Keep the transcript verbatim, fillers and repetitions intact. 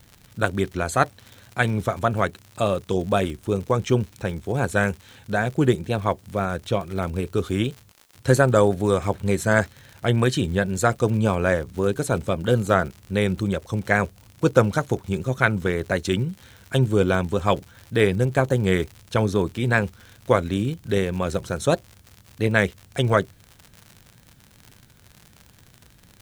Đặc biệt là sắt, anh Phạm Văn Hoạch ở tổ bảy, phường Quang Trung, thành phố Hà Giang đã quyết định theo học và chọn làm nghề cơ khí. Thời gian đầu vừa học nghề ra, anh mới chỉ nhận gia công nhỏ lẻ với các sản phẩm đơn giản nên thu nhập không cao. Quyết tâm khắc phục những khó khăn về tài chính, anh vừa làm vừa học để nâng cao tay nghề, trau dồi kỹ năng, quản lý để mở rộng sản xuất. Đến nay, anh Hoạch